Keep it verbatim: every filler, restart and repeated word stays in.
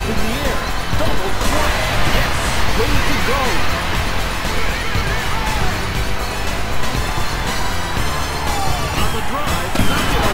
in the air. Double jump. Yes, way to go. On the drive, knock it